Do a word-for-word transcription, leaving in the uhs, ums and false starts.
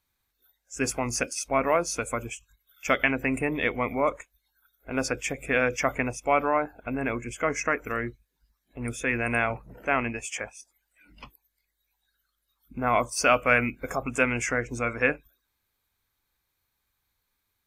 So this one's set to spider eyes, so if I just chuck anything in, it won't work unless I check, uh, chuck in a spider eye, and then it will just go straight through, and you'll see they're now down in this chest. Now I've set up um, a couple of demonstrations over here.